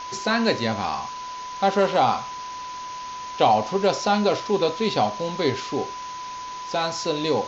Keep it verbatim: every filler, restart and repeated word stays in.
三个解法，他说是啊，找出这三个数的最小公倍数，三四六